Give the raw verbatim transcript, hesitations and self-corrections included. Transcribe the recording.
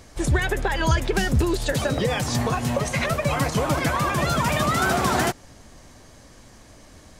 This rapid bite will like give it a boost or something. Yes. What? What's happening?